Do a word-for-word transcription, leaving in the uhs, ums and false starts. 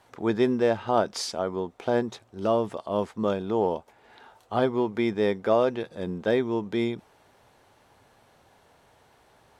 Within their hearts I will plant love of my law. I will be their God, and they will be